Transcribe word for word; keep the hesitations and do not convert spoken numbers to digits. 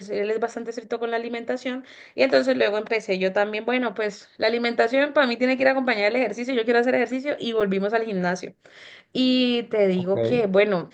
él es bastante estricto con la alimentación. Y entonces luego empecé yo también, bueno, pues la alimentación para mí tiene que ir acompañada del ejercicio, yo quiero hacer ejercicio y volvimos al gimnasio. Y te digo Ok. que, bueno.